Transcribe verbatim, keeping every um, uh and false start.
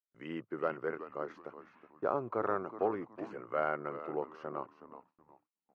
viipyvän verkkaista ja ankaran poliittisen väännön tuloksena